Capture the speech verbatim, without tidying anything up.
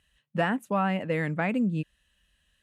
That's why they're inviting you